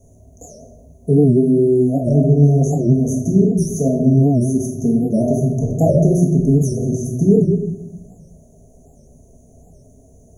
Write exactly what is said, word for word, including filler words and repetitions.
algunos, algunos tips, algunos este, datos importantes que tienes que resistir.